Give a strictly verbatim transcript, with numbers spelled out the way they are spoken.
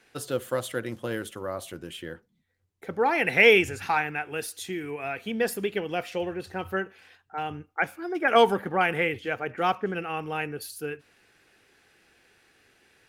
List of frustrating players to roster this year. Ke'Bryan Hayes is high on that list too. Uh, he missed the weekend with left shoulder discomfort. Um, I finally got over Ke'Bryan Hayes, Jeff. I dropped him in an online this uh,